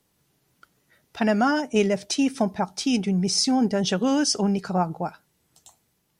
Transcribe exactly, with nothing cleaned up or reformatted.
Panama et Lefty font partie d'une mission dangereuse au Nicaragua.